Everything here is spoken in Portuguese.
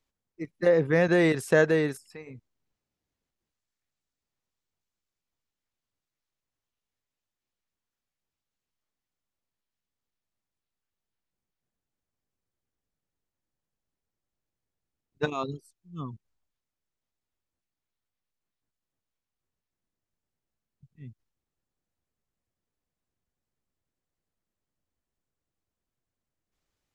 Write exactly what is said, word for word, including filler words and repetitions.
E ce- venda eles, cede eles, sim. Não, não, não. Sim.